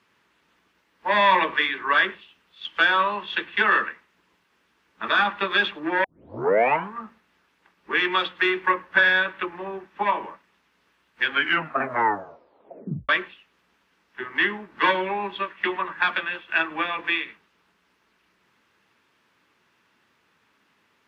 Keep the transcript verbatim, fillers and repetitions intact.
All of these rights spell security. And after this war, we must be prepared to move forward in the implementation rights to new goals of human happiness and well-being.